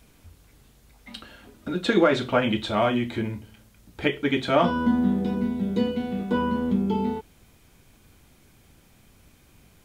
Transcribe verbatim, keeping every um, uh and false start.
And the two ways of playing guitar, you can pick the guitar,